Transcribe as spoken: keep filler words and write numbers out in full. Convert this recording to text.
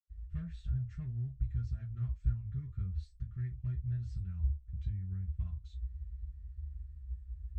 First, I'm troubled because I have not found Gokos, the great white medicine owl, continued Running Fox.